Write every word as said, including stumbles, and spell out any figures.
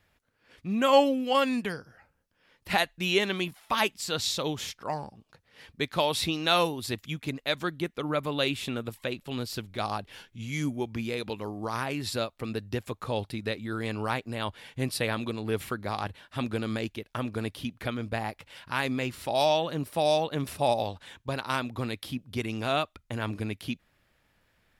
No wonder that the enemy fights us so strong, because he knows if you can ever get the revelation of the faithfulness of God, you will be able to rise up from the difficulty that you're in right now and say, I'm going to live for God. I'm going to make it. I'm going to keep coming back. I may fall and fall and fall, but I'm going to keep getting up, and I'm going to keep